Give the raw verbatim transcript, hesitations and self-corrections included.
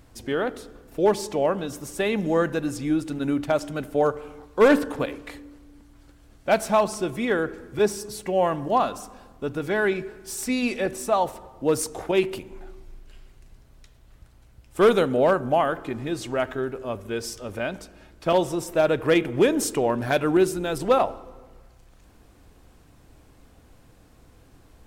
Spirit. For storm is the same word that is used in the New Testament for earthquake. That's how severe this storm was, that the very sea itself was quaking. Furthermore, Mark, in his record of this event, tells us that a great windstorm had arisen as well.